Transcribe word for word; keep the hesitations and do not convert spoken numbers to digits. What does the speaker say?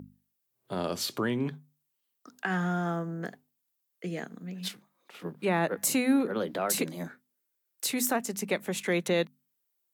Uh, spring. Um, yeah. Let me. It's, it's yeah, two really dark two, in here. Two started to get frustrated.